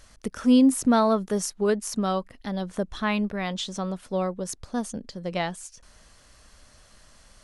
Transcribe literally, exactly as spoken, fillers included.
The clean smell of this wood smoke and of the pine branches on the floor was pleasant to the guest.